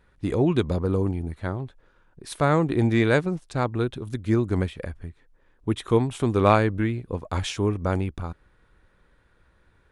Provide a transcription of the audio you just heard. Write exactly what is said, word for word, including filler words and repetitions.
The older Babylonian account is found in the eleventh tablet of the Gilgamesh epic, which comes from the library of Ashur-bani-pal.